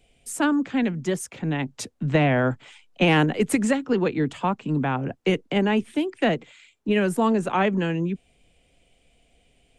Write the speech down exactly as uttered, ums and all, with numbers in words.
some kind of disconnect there. And it's exactly what you're talking about. It, and I think that, you know, as long as I've known, and you